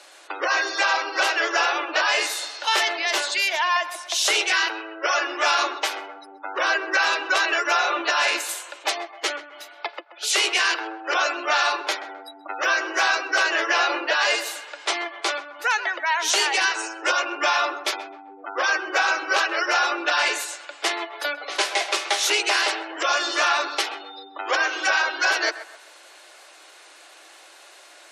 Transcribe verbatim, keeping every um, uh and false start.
Run round, run around, nice. Oh, yes, she has. She got run round, run round, run around, nice. She got run round, run round, run around, nice. Run around, she got run round, run round, run around, nice. She got run round, run round, run around.